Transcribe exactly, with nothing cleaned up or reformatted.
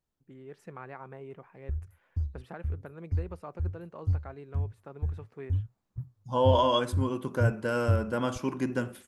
بيرسم عليه عماير وحاجات. بس مش عارف البرنامج ده ايه، بس اعتقد ده اللي انت قصدك عليه، اللي هو بيستخدمه كسوفت وير. هو اه اسمه اوتوكاد، ده ده مشهور جدا